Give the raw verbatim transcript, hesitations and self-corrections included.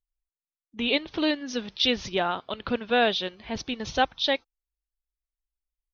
The influence of jizya on conversion has been a subject